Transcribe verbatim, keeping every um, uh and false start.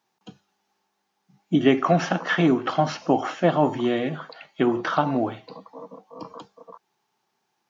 Il est consacré au transport ferroviaire et au tramway.